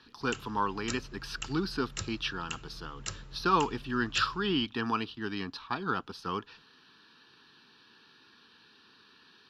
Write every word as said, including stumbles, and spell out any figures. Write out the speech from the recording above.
clip from our latest exclusive Patreon episode. So if you're intrigued and want to hear the entire episode,